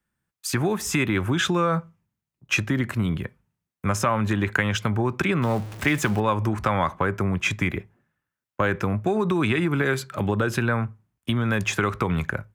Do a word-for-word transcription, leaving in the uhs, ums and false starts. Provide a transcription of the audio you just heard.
Всего в серии вышло четыре книги. На самом деле их, конечно, было три, но третья была в двух томах, поэтому четыре. По этому поводу я являюсь обладателем именно четырехтомника.